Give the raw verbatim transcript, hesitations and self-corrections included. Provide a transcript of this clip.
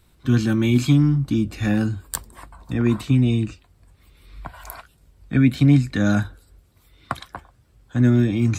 There's amazing detail. Everything is everything is there. I know in